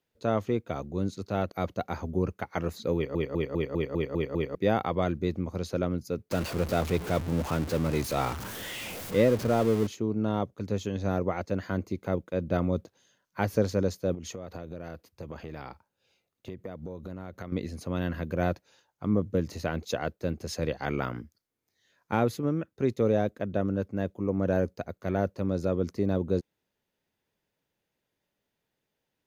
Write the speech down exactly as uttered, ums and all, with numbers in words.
አፍሪካ ጎንጽታት ኣብታ ኣህጉር ከዓርፍ ጸዊዕ ኢትዮጵያ ኣባል ቤት ምክሪ ሰላምን ጸጥታን ሕብረት ኣፍሪካ ብምዃን ተመሪጻ ኤርትራ በብልሹና ኣብ ክልተ ሺህ ዒስራን ኣርባዕተን ሓንቲ ካብ ቀዳሞት ዓሰርተ ሰለስተ ብልሹዋት ሃገራት ተባሂላ ኢትዮጵያ ብወገና ካብ መቶ ሰማንያ ሃገራት ኣብ መበል ትስዓን ትሽዓተን ተሰሪዓ ኣላ ኣብ ስምምዕ ፕሪቶሪያ ቀዳምነት ናይ ኩሎም መዳርክቲ ኣካላት ተመዛበልቲ ናብ ገዛ